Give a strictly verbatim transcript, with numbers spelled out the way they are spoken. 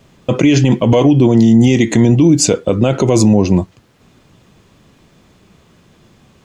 На прежнем оборудовании не рекомендуется, однако возможно.